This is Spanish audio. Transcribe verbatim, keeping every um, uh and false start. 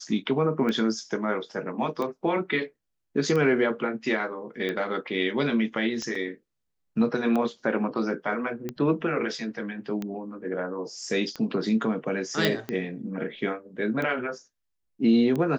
Sí, qué bueno que mencionas este tema de los terremotos, porque yo sí me lo había planteado, eh, dado que, bueno, en mi país eh, no tenemos terremotos de tal magnitud, pero recientemente hubo uno de grado seis punto cinco, me Ah, parece, ya. en una región de Esmeraldas. Y bueno,